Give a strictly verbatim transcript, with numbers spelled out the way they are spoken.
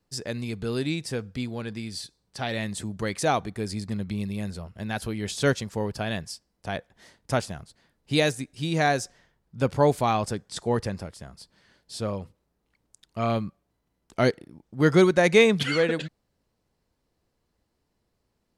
and the ability to be one of these tight ends who breaks out because he's going to be in the end zone. And that's what you're searching for with tight ends, tight touchdowns. He has the, he has the profile to score ten touchdowns. So, um, all right, we're good with that game. You ready to